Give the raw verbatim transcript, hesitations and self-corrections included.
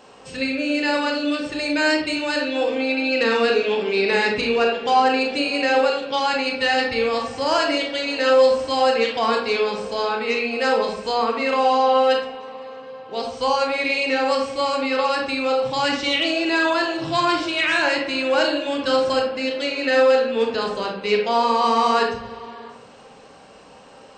المسلمين والمسلمات والمؤمنين والمؤمنات والقانتين والقانتات والصادقين والصادقات والصابرين والصابرات والصابرين والصابرات والخاشعين والخاشعات والمتصدقين والمتصدقات